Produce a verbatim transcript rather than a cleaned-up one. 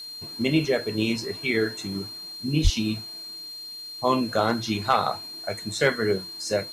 Many Japanese adhere to Nishi Honganji-ha, a conservative sect